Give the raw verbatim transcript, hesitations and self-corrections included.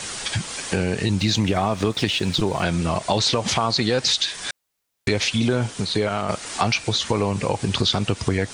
äh, in diesem Jahr wirklich in so einer Auslaufphase jetzt. Sehr viele, sehr anspruchsvolle und auch interessante Projekte